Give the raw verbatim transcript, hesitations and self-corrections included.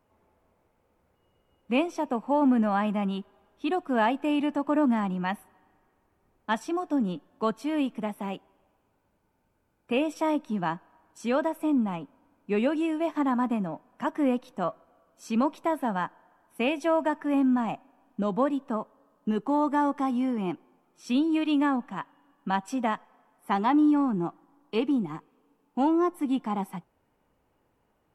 電車とホームの間に広く空いているところがあります。足元にご注意ください。停車駅は千代田線内、代々木上原までの各駅と下北沢、成城学園前、上りと向ヶ丘遊園、新百合ヶ丘、町田、相模大野、海老名、本厚木から先。